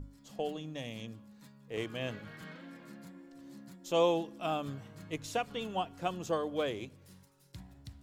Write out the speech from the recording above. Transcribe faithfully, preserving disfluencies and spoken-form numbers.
holy name, amen. So, um, accepting what comes our way